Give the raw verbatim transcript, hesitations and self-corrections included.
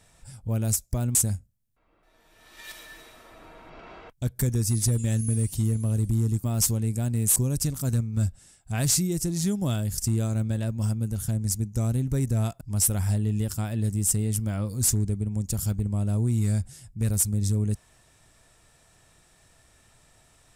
ولاس بالماس. أكدت الجامعة الملكية المغربية لكماس وليغانيس كرة القدم عشية الجمعة اختيار ملعب محمد الخامس بالدار البيضاء مسرحا للقاء الذي سيجمع أسود بالمنتخب المالاوي برسم الجولة